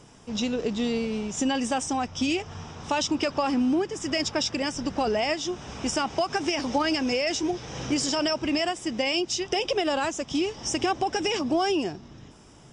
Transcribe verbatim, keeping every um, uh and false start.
De, de sinalização aqui faz com que ocorra muito acidente com as crianças do colégio. Isso é uma pouca vergonha mesmo. Isso já não é o primeiro acidente. Tem que melhorar isso aqui. Isso aqui é uma pouca vergonha.